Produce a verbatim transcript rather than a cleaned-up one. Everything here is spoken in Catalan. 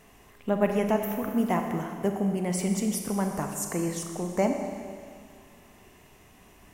La varietat formidable de combinacions instrumentals que hi escoltem